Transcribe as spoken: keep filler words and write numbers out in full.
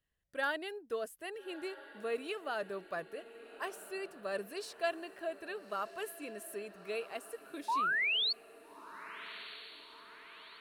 پرانین دوستن ہٕنٛد ؤری وادو پتہٕ اسہ سۭتۍ ورزش کرنہٕ خٲطرٕ واپس ینہٕ سۭتۍ گٔیہ اسہ خوشی۔